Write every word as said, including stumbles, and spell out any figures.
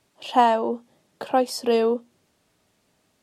rhew, croesryw.